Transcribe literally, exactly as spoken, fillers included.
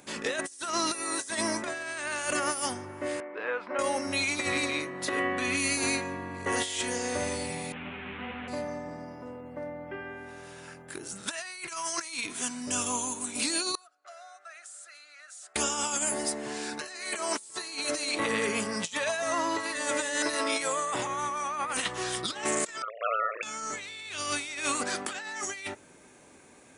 It's a losing battle. There's no need to be ashamed, 'cause they don't even know you. All they see is scars. They don't see the angel living in your heart. Listen to the real you.